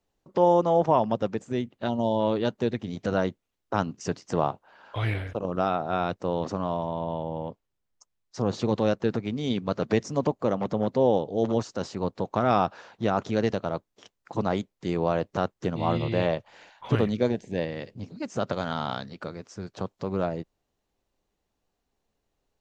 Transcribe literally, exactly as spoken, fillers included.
事のオファーをまた別で、あの、やってる時にいただいたんですよ、実は。はいはい。その、ら、あと、その、その仕事をやってる時に、また別のとこからもともと応募してた仕事から、いや、空きが出たから来ないって言われたっていうのもあるのええ、で、ちょっとはい。にかげつで、にかげつだったかな？ に ヶ月ちょっとぐらい